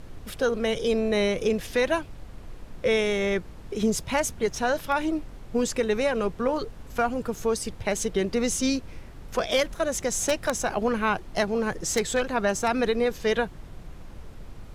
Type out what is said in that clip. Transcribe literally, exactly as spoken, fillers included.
med en, øh, en fætter. Øh, hendes pas bliver taget fra hende. Hun skal levere noget blod, før hun kan få sit pas igen. Det vil sige, forældrene skal sikre sig, at hun, har, at hun har, seksuelt har været sammen med den her fætter